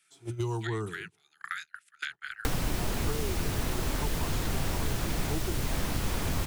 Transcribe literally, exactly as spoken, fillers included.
to your word. Grandfather either, for that matter. Pray that you help us to have an open